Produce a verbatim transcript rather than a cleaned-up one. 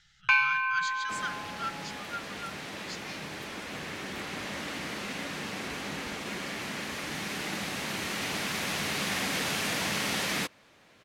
Açıkçası bu tartışmalar bana hiç değil.